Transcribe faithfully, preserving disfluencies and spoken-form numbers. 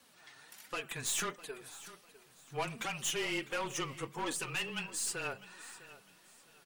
but constructive. One country, Belgium, proposed amendments uh,